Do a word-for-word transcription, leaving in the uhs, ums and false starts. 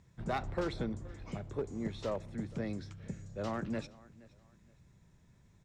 that person by putting yourself through things that aren't necessarily